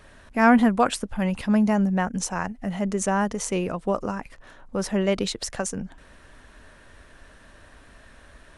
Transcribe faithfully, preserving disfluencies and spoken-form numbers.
Gowran had watched the pony coming down the mountainside and had desired to see of what like was her ladyship's cousin.